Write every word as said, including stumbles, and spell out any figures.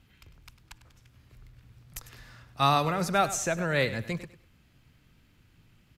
Uh, when I was about seven or eight, and I think